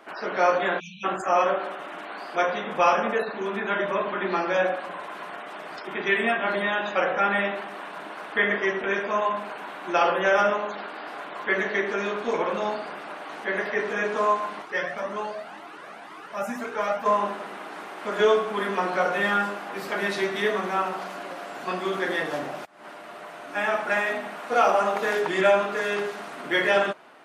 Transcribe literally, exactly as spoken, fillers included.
सरकार ਦੀਆਂ ਅਨੁਸਾਰ ਬਾਕੀ बारहवीं के स्कूल की साड़ी बहुत बड़ी मंग है कि ਜਿਹੜੀਆਂ ਸਾਡੀਆਂ ਸੜਕਾਂ ने पिंड खेतरे तो लाल बाजारा नो पिंड खेतरे तो धुरड़ नो पिंड खेतरे तो कैंपर नो असी सरकार तो प्रयोग पूरी मंग करते हैं कि साड़ियां छेती ये मंगां मंजूर करिया जाए। मैं अपने भरावां नूं ते वीरां नूं ते बेटियां नूं